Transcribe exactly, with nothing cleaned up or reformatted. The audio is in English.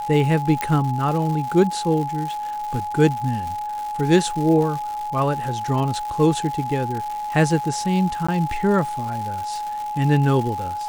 They have become not only good soldiers, but good men. For this war, while it has drawn us closer together, has at the same time purified us and ennobled us.